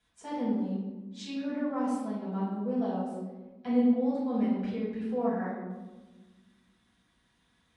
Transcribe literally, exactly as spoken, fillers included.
Suddenly she heard a rustling among the willows, and an old woman appeared before her.